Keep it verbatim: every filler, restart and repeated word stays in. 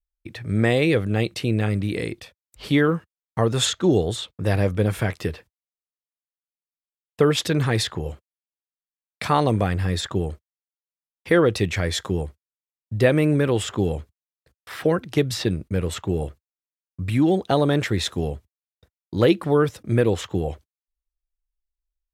May of nineteen ninety-eight. Here are the schools that have been affected. Thurston High School, Columbine High School, Heritage High School, Deming Middle School, Fort Gibson Middle School, Buell Elementary School, Lake Worth Middle School,